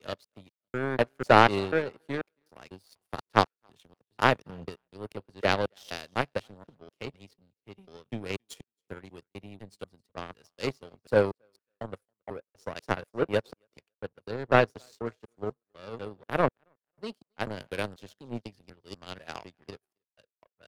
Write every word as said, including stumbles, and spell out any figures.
upseat side here. It's like top position with five. And you look at the Dallas like that. He's hitting two eight, two thirty with eighty and stuff on his face. So on the it's like side of the upside, but the other side's the source of low. So I don't think I don't know, but I'm just going to need things to get really mounted out.